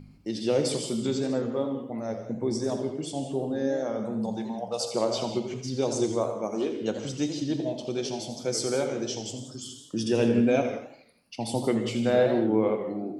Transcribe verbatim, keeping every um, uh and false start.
Et je dirais que sur ce deuxième album, qu'on a composé un peu plus en tournée, euh, donc dans des moments d'inspiration un peu plus divers et variés, il y a plus d'équilibre entre des chansons très solaires et des chansons plus, je dirais, lunaires, chansons comme Tunnel ou, euh, ou,